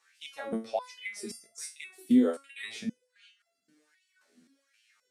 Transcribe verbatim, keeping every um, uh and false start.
He can report existence in fear of predation.